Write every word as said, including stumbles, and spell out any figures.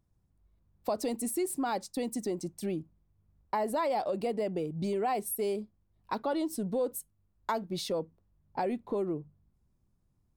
For twenty-six March twenty twenty-three, Isaiah Ogedebe bin write say, according to both Archbishop Arikoro